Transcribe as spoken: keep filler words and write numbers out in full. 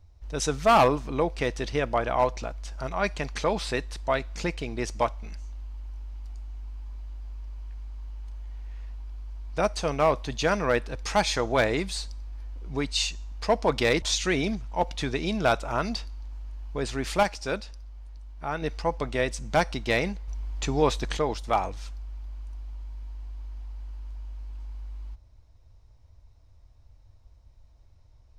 There's a valve located here by the outlet, and I can close it by clicking this button. That turned out to generate a pressure waves which propagate stream up to the inlet end, where it's reflected, and it propagates back again towards the closed valve.